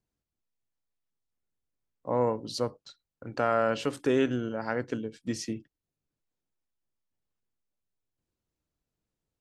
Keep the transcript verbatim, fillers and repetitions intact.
اه بالظبط. انت شفت ايه الحاجات اللي في دي سي؟